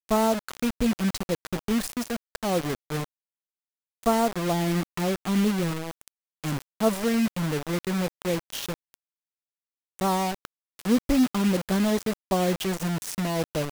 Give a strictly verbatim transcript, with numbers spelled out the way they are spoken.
fog creeping into the cabooses of Collierville, fog lying out on the yard and hovering in the rigging of great ships, fog drooping on the gunnels of barges and small boats,